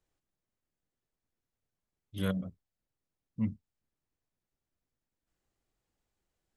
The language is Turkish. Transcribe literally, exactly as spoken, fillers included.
Ya. Hı.